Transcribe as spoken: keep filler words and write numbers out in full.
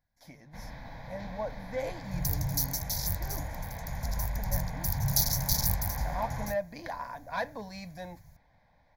kids and what they even do too. How can that be? How can that be? I, I believed in